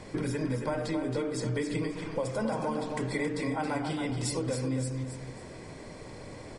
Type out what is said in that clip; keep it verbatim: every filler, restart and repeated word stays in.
representing the party without its backing was tantamount to creating anarchy and disorderliness.